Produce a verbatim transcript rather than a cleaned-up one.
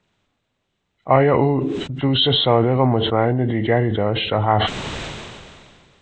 آیا او دوست صادق و مطمئن دیگری داشت تا هفت؟